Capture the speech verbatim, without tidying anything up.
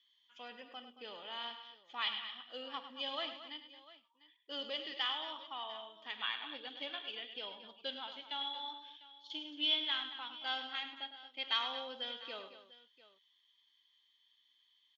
Rồi nên còn, kiểu là, phải h ừ, học nhiều ấy, nên ừ, bên tụi tao họ thoải mái trong việc làm thêm lắm. Ý là, kiểu, một tuần họ sẽ cho sinh viên làm khoảng tầm hai mươi ca. Thế tao giờ, kiểu